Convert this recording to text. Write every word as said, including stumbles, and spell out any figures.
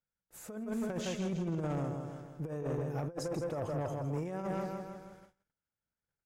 fünf verschiedene Wellen, aber es gibt auch noch mehr.